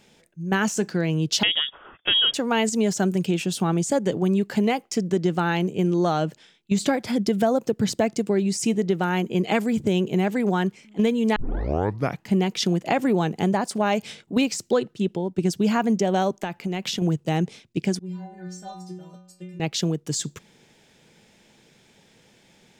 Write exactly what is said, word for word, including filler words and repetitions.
massacring each other. It reminds me of something Kesha Swami said, that when you connect to the divine in love, you start to develop the perspective where you see the divine in everything, in everyone, and then you now have that connection with everyone. And that's why we exploit people, because we haven't developed that connection with them, because we haven't ourselves developed the connection with the Supreme.